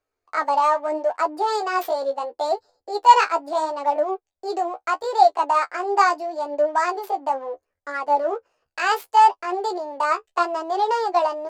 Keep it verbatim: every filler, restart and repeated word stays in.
ಅವರ ಒಂದು ಅಧ್ಯಯನ ಸೇರಿದಂತೆ ಇತರ ಅಧ್ಯಯನಗಳು ಇದು ಅತಿರೇಕದ ಅಂದಾಜು ಎಂದು ವಾದಿಸಿದ್ದವು. ಆದರೂ ಆಸ್ಟರ್ ಅಂದಿನಿಂದ ತನ್ನ ನಿರ್ಣಯಗಳನ್ನು